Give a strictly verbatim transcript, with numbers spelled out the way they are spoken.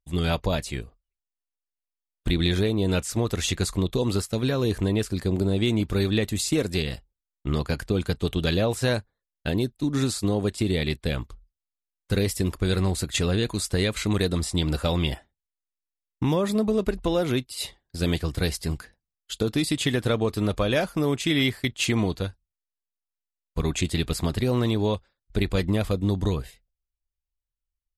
апатию. Приближение надсмотрщика с кнутом заставляло их на несколько мгновений проявлять усердие, но как только тот удалялся, они тут же снова теряли темп. Трестинг повернулся к человеку, стоявшему рядом с ним на холме. «Можно было предположить», — заметил Трестинг, «что тысячи лет работы на полях научили их хоть чему-то». Поручитель посмотрел на него, приподняв одну бровь.